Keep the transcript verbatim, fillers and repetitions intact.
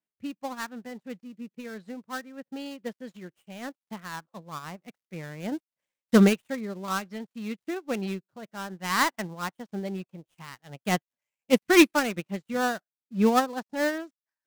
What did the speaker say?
people haven't been to a D P P or a Zoom party with me, this is your chance to have a live experience. So make sure you're logged into YouTube when you click on that and watch us, and then you can chat. And it gets, it's pretty funny because your your listeners